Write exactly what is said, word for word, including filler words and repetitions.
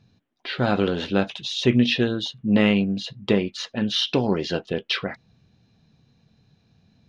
Travelers left signatures, names, dates, and stories of their trek.